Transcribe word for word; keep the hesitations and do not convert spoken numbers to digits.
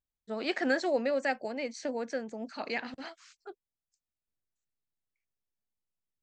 种，也可能是我没有在国内吃过正宗烤鸭吧。